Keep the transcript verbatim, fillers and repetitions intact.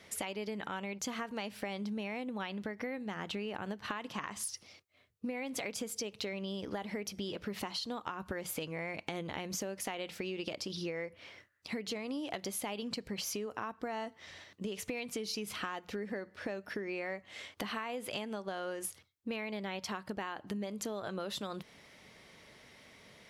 Excited and honored to have my friend Maren Weinberger-Madry on the podcast. Maren's artistic journey led her to be a professional opera singer, and I'm so excited for you to get to hear her journey of deciding to pursue opera, the experiences she's had through her pro career, the highs and the lows. Maren and I talk about the mental, emotional,